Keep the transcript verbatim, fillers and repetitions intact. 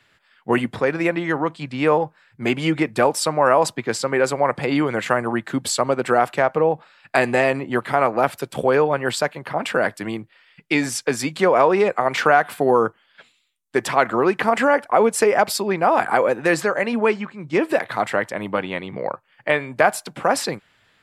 where you play to the end of your rookie deal. Maybe you get dealt somewhere else because somebody doesn't want to pay you and they're trying to recoup some of the draft capital. And then you're kind of left to toil on your second contract. I mean, is Ezekiel Elliott on track for the Todd Gurley contract? I would say absolutely not. I, is there any way you can give that contract to anybody anymore? And that's depressing.